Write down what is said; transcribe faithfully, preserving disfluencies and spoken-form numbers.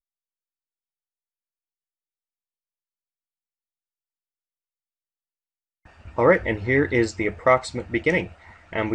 Alright, and here is the approximate beginning.